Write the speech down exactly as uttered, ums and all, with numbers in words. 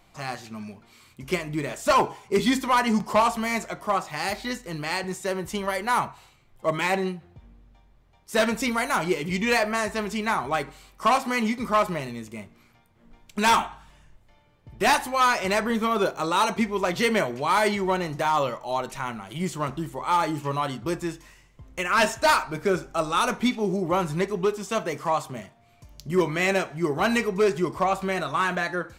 hashes no more. You can't do that. So if you're somebody who cross-mans across hashes in Madden seventeen right now, or Madden seventeen right now, yeah, if you do that in Madden seventeen now, like cross-man, you can cross-man in this game. Now, that's why, and that brings on to a lot of people like, J-Man, why are you running dollar all the time now? You used to run three four I, you used to run all these blitzes. And I stopped because a lot of people who runs nickel blitz and stuff, they cross-man. You will man up, you will run nickel blitz, you will cross-man a linebacker,